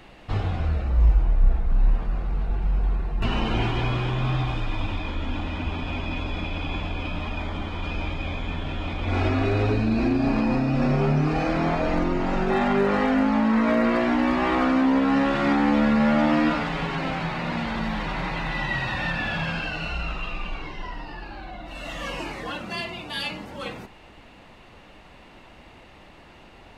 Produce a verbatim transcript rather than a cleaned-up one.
one ninety-nine point